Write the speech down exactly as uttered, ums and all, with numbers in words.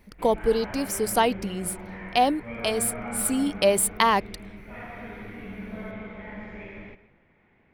cooperative societies M S C S act